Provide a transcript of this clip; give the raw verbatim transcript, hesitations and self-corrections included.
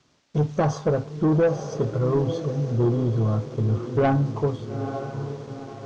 Estas fracturas se producen debido a que los flancos